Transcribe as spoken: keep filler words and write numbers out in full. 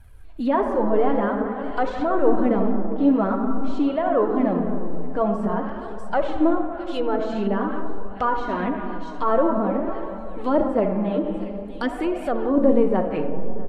या सोहळ्याला अश्मारोहणम किंवा शिलारोहणम कंसात अश्म किंवा शिला पाषाण आरोहण वर चढणे असे संबोधले जाते।